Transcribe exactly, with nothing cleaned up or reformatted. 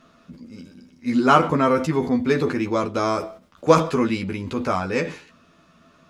l'arco narrativo completo che riguarda quattro libri in totale,